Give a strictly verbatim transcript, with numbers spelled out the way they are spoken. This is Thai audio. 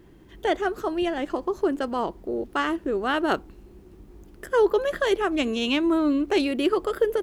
แต่ถ้าเขามีอะไรเขาก็ควรจะบอกกูป่ะหรือว่าแบบเขาก็ไม่เคยทำอย่างนี้ไงมึงแต่อยู่ดีเขาก็ขึ้นส